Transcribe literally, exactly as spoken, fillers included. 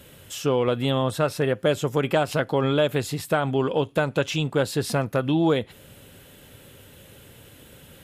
La Dinamo Sassari ha perso fuori casa con l'Efes Istanbul ottantacinque a sessantadue.